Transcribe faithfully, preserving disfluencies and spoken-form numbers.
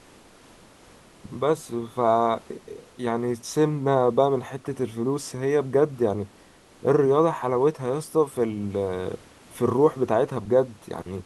بس ف يعني سيبنا بقى من حتة الفلوس، هي بجد يعني الرياضة حلاوتها يا اسطى في ال في الروح بتاعتها بجد يعني.